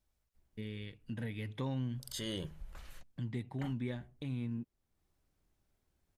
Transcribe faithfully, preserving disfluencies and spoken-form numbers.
de reggaetón, Sí, de cumbia en